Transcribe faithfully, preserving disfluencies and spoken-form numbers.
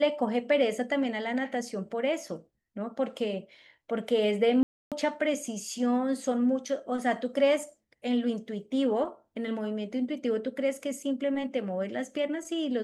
le coge pereza también a la natación por eso, ¿no? Porque, porque es de mucha precisión, son muchos, o sea, tú crees en lo intuitivo, en el movimiento intuitivo, tú crees que es simplemente mover las piernas y los